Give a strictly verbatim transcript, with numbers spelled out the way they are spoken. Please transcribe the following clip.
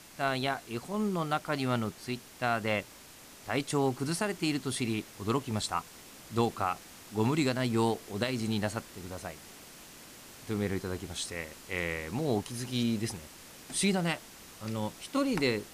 ターや絵本の中にはのツイッターで体調を崩されていると知り驚きました。どうかご無理がないようお大事になさってくださいというメールいただきまして、えー、もうお気づきですね。不思議だね。あの一人で